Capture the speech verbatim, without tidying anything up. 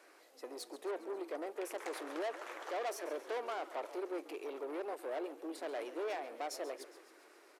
Se discutió públicamente esta posibilidad que ahora se retoma a partir de que el gobierno federal impulsa la idea en base a la experiencia